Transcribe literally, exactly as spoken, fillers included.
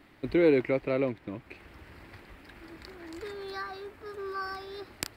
Jag tror jag du klatrar långt nog. Du hjälper mig.